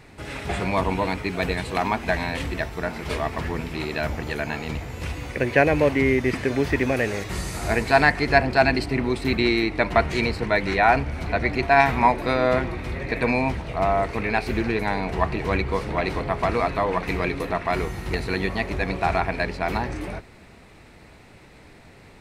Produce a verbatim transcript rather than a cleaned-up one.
Semua rombongan tiba dengan selamat dan tidak kurang satu apapun di dalam perjalanan ini. Rencana mau didistribusi di mana nih? Rencana kita rencana distribusi di tempat ini sebagian, tapi kita mau ke ketemu uh, koordinasi dulu dengan wakil wali, wali kota Palu atau wakil wali kota Palu. Dan selanjutnya kita minta arahan dari sana.